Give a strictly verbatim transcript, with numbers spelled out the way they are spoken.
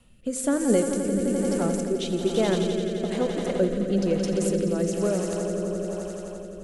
His son lived to complete the task which he began, of helping to open India to the civilized world.